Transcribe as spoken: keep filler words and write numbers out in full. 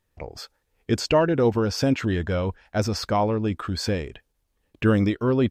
It started over a century ago as a scholarly crusade. During the early